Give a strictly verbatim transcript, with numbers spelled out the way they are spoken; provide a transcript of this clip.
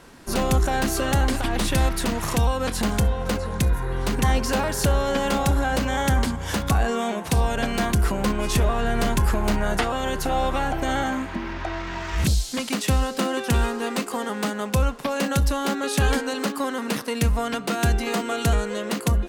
هر شب تو خوابتم نگذار ساده راحت نه قلبمو پاره نکن و چاله نکن نداره طاقت نه میگی چرا دارت رنده میکنم منم برو پایینا تو همه شندل میکنم ریختی لیوان بعدی و ملان نمیکن